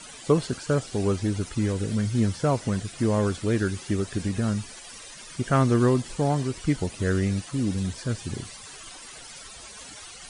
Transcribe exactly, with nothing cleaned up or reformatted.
So successful was his appeal that when he himself went a few hours later to see what could be done, he found the road thronged with people carrying food and necessities.